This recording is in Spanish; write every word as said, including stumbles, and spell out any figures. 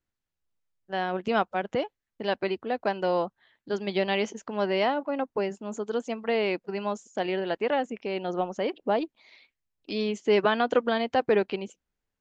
la última parte de la película cuando los millonarios es como de, ah, bueno, pues nosotros siempre pudimos salir de la Tierra, así que nos vamos a ir, bye. Y se van a otro planeta, pero que ni